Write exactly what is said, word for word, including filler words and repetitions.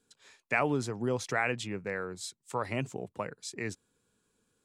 that was a real strategy of theirs for a handful of players, is